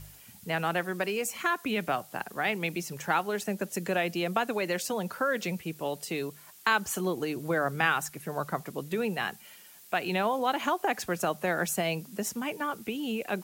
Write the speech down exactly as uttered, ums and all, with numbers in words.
Now, not everybody is happy about that, right? Maybe some travelers think that's a good idea. And by the way, they're still encouraging people to absolutely wear a mask if you're more comfortable doing that. But, you know, a lot of health experts out there are saying this might not be a